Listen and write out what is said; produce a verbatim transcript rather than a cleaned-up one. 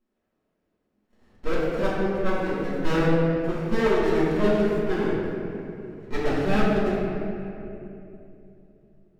Let's tackle topics now fulfilled in the Holy Spirit in the family